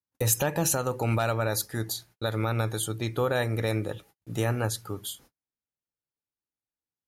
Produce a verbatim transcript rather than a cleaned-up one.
Está casado con Barbara Scutts, la hermana de su editora en Grendel, Diana Scutts.